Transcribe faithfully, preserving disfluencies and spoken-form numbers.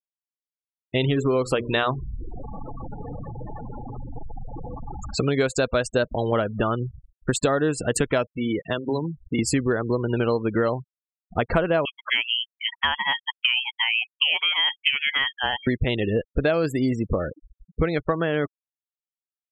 And here's what it looks like now. So I'm going to go step by step on what I've done. For starters, I took out the emblem, the Subaru emblem in the middle of the grill. I cut it out, repainted it, but that was the easy part. Putting a front end